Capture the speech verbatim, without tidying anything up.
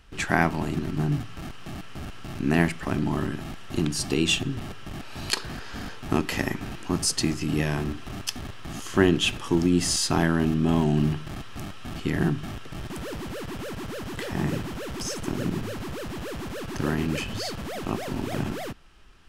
traveling, and then and there's probably more in station. Okay, let's do the um, French police siren moan here. Okay, so then the range is up a little bit.